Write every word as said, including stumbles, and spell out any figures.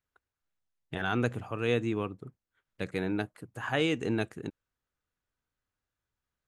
يعني عندك الحرية دي برضو، لكن انك تحيد انك